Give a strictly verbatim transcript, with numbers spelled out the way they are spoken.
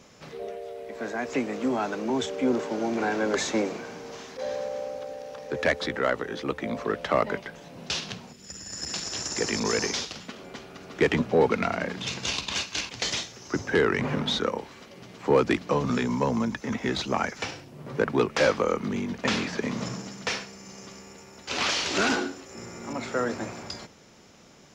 Because I think that you are the most beautiful woman I've ever seen. The taxi driver is looking for a target. Getting ready. Getting organized. Preparing himself for the only moment in his life that will ever mean anything. How much for everything?